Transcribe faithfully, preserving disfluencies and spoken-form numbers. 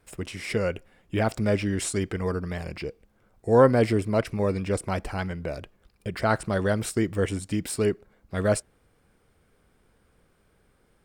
which you should, you have to measure your sleep in order to manage it. Oura measures much more than just my time in bed. It tracks my R E M sleep versus deep sleep, my rest